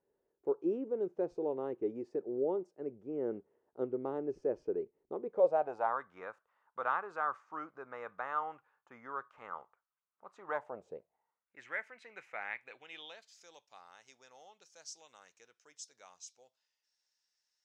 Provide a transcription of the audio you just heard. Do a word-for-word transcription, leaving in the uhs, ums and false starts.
For even in Thessalonica ye sent once and again unto my necessity, not because I desire a gift, but I desire fruit that may abound to your account. What's he referencing? He's referencing the fact that when he left Philippi, he went on to Thessalonica to preach the gospel.